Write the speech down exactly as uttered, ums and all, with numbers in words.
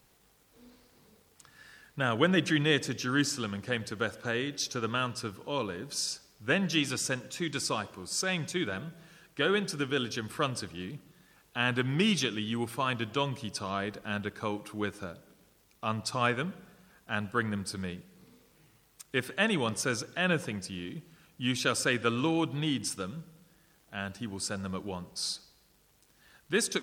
Now, when they drew near to Jerusalem and came to Bethphage, to the Mount of Olives, then Jesus sent two disciples, saying to them, "Go into the village in front of you, and immediately you will find a donkey tied and a colt with her. Untie them and bring them to me. If anyone says anything to you, you shall say, 'The Lord needs them,' and he will send them at once." This took